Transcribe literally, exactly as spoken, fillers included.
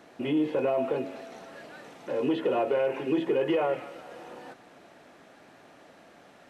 مي سلام كان مشكلة عبارة مشكلة ديار